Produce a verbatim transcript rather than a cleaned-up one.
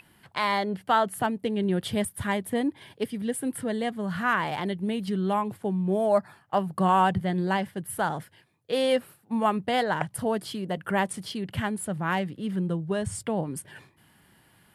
and felt something in your chest tighten, if you've listened to a level high and it made you long for more of God than life itself, if Mwampela taught you that gratitude can survive even the worst storms,